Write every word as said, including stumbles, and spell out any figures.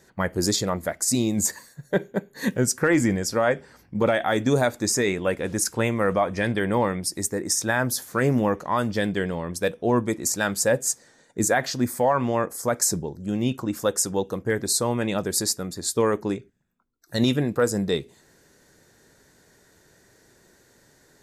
my position on vaccines. It's craziness, right? But I, I do have to say, like a disclaimer about gender norms is that Islam's framework on gender norms that Orbit Islam sets is actually far more flexible, uniquely flexible compared to so many other systems historically and even in present day.